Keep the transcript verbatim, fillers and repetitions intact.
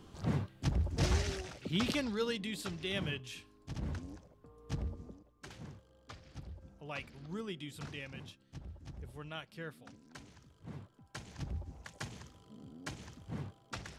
He can really do some damage. Like, really do some damage if we're not careful.